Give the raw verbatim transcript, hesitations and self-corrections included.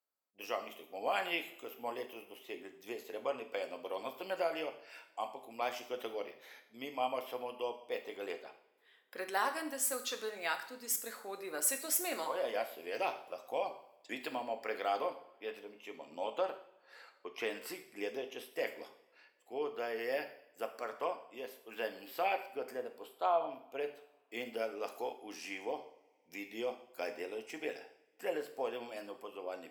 državnih tekmovanjih, ko smo letos dosegli dve srebrni pa eno bronasto medaljo, ampak v mlajši kategoriji. Mi imamo samo do petega leta. Predlagam, da se v Čebelnjak tudi sprehodiva. Saj to smemo? O ja, ja, seveda, lahko. Vidite, imamo pregrado, jedremičimo noter, učenci gledajo čez steklo. Tako da je zaprto, jaz vzemim sad, ga tle postavim pred in da lahko v živo vidijo, kaj delajo čebele. Tle spodaj imamo en opazovalni